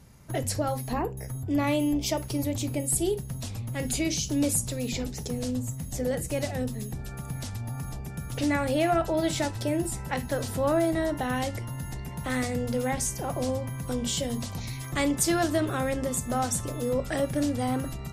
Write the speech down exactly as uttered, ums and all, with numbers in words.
a twelve pack, nine Shopkins which you can see, and two mystery Shopkins. So let's get it open. Now here are all the Shopkins. I've put four in a bag and the rest are all unsure. And two of them are in this basket. We will open them